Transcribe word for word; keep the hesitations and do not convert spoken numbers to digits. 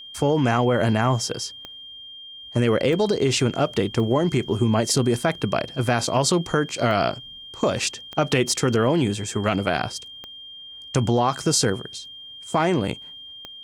full malware analysis. And they were able to issue an update to warn people who might still be affected by it. Avast also perch, uh, pushed updates toward their own users who run Avast to block the servers. Finally,